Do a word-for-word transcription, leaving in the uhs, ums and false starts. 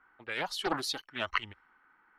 secondaire sur le circuit imprimé.